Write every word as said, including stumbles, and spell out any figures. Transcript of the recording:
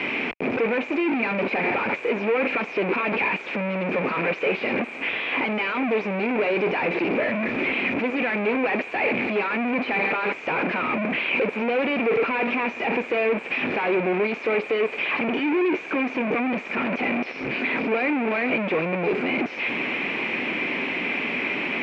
Diversity Beyond the Checkbox is your trusted podcast for meaningful conversations. And now there's a new way to dive deeper. Visit our new website, beyond the checkbox dot com. It's loaded with podcast episodes, valuable resources, and even exclusive bonus content. Learn more and join the movement.